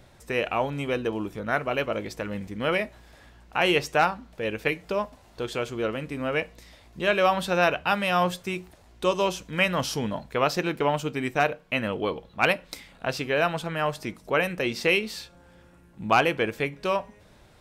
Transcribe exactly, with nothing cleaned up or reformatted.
esté a un nivel de evolucionar, ¿vale? Para que esté al veintinueve. Ahí está, perfecto. Tox lo ha subido al veintinueve. Y ahora le vamos a dar a Meowstic todos menos uno, que va a ser el que vamos a utilizar en el huevo, ¿vale? Así que le damos a Meowstic cuarenta y seis. Vale, perfecto.